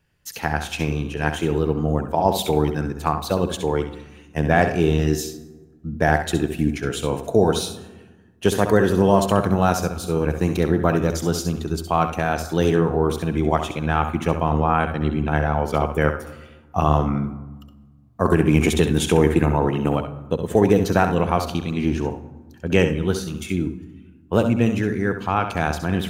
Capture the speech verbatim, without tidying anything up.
cast change and actually a little more involved story than the Tom Selleck story, and that is Back to the Future. So of course, just like Raiders of the Lost Ark in the last episode, I think everybody that's listening to this podcast later or is going to be watching it now, if you jump on live, any of you night owls out there, um, are going to be interested in the story if you don't already know it. But before we get into that, little housekeeping as usual. Again, you're listening to Let Me Bend Your Ear podcast. My name is